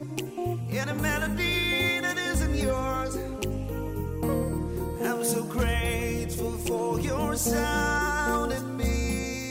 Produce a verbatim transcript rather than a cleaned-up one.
in a melody that isn't yours. I'm so grateful for your sound and me.